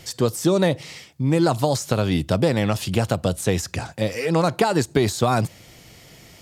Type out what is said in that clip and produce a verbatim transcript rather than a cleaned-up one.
situazione nella vostra vita. Bene, è una figata pazzesca e non accade spesso, anzi